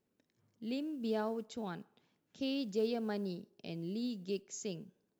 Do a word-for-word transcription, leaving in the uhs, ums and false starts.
Lim Biow Chuan K Jayamani and Lee Gek Seng